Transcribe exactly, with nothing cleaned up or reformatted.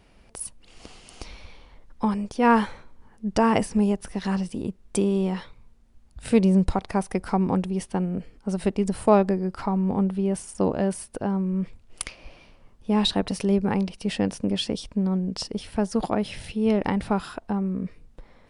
Und ja, da ist mir jetzt gerade die Idee für diesen Podcast gekommen und wie es dann, also für diese Folge gekommen und wie es so ist, ähm, ja, schreibt das Leben eigentlich die schönsten Geschichten und ich versuche euch viel einfach ähm,